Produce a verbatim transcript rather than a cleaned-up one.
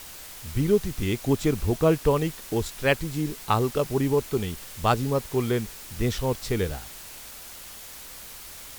বিরতিতে কোচের vocal tonic ও স্ট্র্যাটেজির হালকা পরিবর্তনেই বাজিমাত করলেন দেশঁর ছেলেরা